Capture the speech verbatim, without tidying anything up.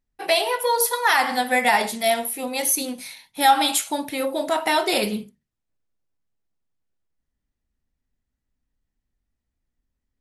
Bem revolucionário, na verdade, né? O filme, assim, realmente cumpriu com o papel dele.